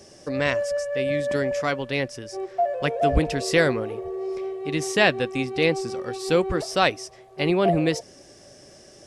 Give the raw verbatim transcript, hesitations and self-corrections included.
masks they use during tribal dances, like the winter ceremony. It is said that these dances are so precise, anyone who missed